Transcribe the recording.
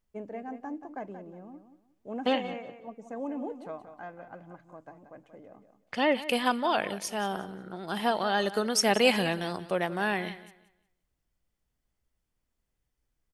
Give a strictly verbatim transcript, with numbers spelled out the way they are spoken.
entregan tanto cariño, uno claro. se, como que se une mucho a, a las mascotas, encuentro yo. Claro, es que es amor, o sea, no es a, a lo que uno se arriesga, ¿no? Por amar.